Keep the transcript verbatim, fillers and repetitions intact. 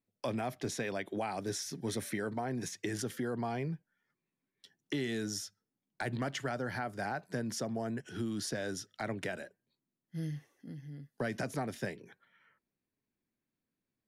enough to say like, wow, this was a fear of mine. This is a fear of mine. Is I'd much rather have that than someone who says, I don't get it. Mm-hmm. Right? That's not a thing.